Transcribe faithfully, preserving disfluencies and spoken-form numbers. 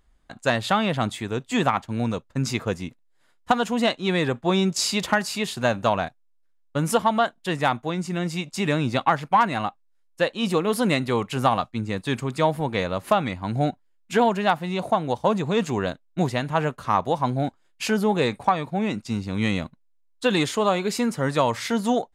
在商业上取得巨大成功的喷气客机。它的出现意味着波音 七叉七 时代的到来。本次航班，这架波音七零七机龄已经二十八年了，在一九六四年就制造了，并且最初交付给了泛美航空。之后这架飞机换过好几回主人，目前它是卡博航空失租给跨越空运进行运营。这里说到一个新词儿叫失租，